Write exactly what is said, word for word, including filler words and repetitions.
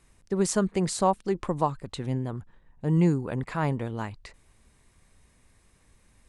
There was something softly provocative in them, a new and kinder light.